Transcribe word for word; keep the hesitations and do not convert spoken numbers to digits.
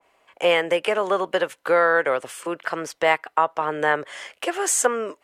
and they get a little bit of GERD or the food comes back up on them, give us some